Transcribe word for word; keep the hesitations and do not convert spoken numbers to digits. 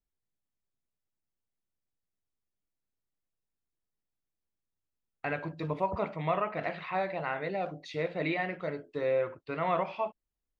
انا كنت بفكر في مره، كان اخر حاجه كان عاملها كنت شايفها ليه يعني، كانت كنت ناوي اروحها.